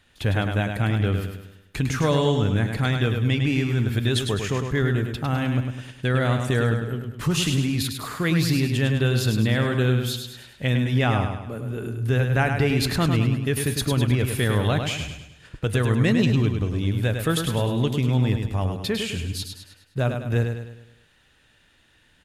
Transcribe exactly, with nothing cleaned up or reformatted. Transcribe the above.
to have that kind of control and that kind of, maybe even if it is for a short period of time, they're out there pushing these crazy agendas and narratives. And yeah, the, the, that day is coming if it's going to be a fair election. But there were many who would believe that, first of all, looking only at the politicians, that, that